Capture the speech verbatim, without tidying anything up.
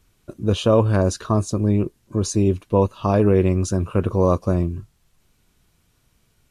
The show has constantly received both high ratings and critical acclaim.